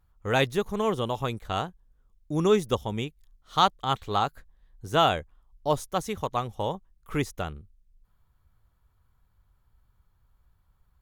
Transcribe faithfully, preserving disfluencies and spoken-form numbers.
ৰাজ্যখনৰ জনসংখ্যা ঊনৈশ দশমিক সাত আঠ লাখ, যাৰ অষ্টাশী শতাংশ খ্ৰীষ্টান।